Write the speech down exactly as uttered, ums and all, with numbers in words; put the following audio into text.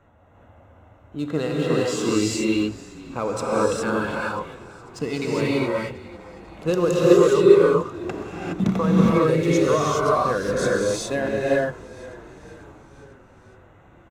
You can actually see how it's burnt out. So anyway, anyway, then what you do, you find the gear that just drops. There it is. There, there.